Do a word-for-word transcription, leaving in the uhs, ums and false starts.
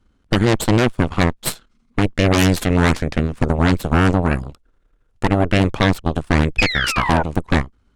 Perhaps enough of hopes might be raised in Washington for the whites of all the world, but it would be impossible to find pickers to handle the crop.